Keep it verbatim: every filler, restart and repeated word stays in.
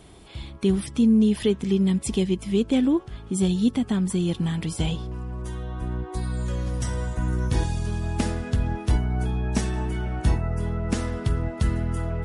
dia hofitian'ny Fredeline amintsika vetivety aloha izay hita tamin'izay herinandro izay.